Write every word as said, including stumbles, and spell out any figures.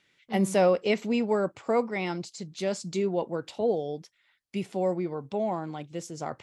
Mm-hmm. And so if we were programmed to just do what we're told before we were born, like this is our